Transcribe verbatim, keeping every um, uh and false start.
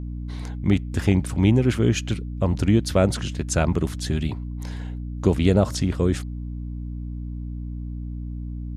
mit den Kindern von meiner Schwester am dreiundzwanzigsten Dezember auf Zürich. Gehen Weihnachtseinkäufe.